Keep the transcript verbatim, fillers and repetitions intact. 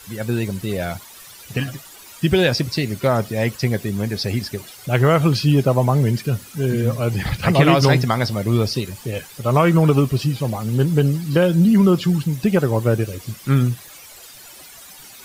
Jeg ved ikke, om det er... Det, de billeder, jeg ser på tv, gør, at jeg ikke tænker, at det er nødvendigt at se helt skævt. Jeg kan i hvert fald sige, at der var mange mennesker. Øh, og det, der jeg kender også nogen, rigtig mange, som er ude og se det. Ja, og der er nok ikke nogen, der ved præcis, hvor mange. Men, men ni hundrede tusind, det kan da godt være, det er rigtigt. Mm.